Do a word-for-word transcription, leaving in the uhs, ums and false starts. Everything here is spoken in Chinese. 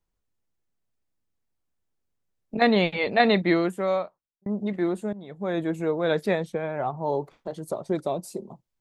那你，那你比如说，你你比如说，你会就是为了健身，然后开始早睡早起吗？